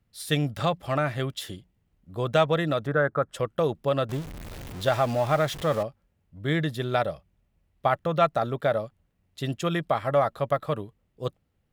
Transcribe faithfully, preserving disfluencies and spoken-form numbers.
ସିଂଦ୍ଧଫଣା ହେଉଛି ଗୋଦାବରୀ ନଦୀର ଏକ ଛୋଟ ଉପନଦୀ ଯାହା ମହାରାଷ୍ଟ୍ରର ବୀଡ୍ ଜିଲ୍ଲାର ପାଟୋଦା ତାଲୁକାର ଚିଞ୍ଚୋଲି ପାହାଡ଼ ଆଖପାଖରୁ ଉତ୍ ।